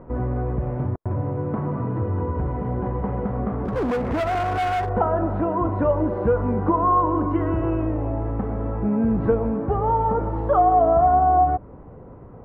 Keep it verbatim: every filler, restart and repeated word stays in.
为何来判处终身孤寂？真不错。